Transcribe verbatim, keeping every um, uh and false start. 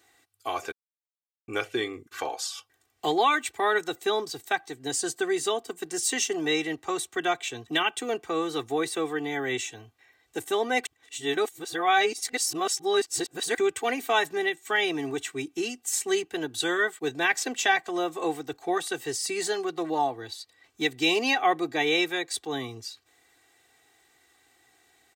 authentic. Nothing false. A large part of the film's effectiveness is the result of a decision made in post-production not to impose a voiceover narration. The filmmaker to a twenty-five minute frame in which we eat, sleep, and observe with Maxim Chakalov over the course of his season with the Walrus. Yevgenia Arbugayeva explains.